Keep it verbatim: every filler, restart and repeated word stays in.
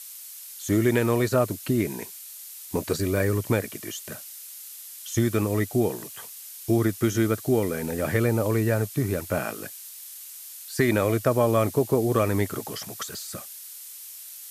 Syyllinen oli saatu kiinni, mutta sillä ei ollut merkitystä. Syytön oli kuollut. Uhrit pysyivät kuolleina ja Helena oli jäänyt tyhjän päälle. Siinä oli tavallaan koko urani mikrokosmuksessa.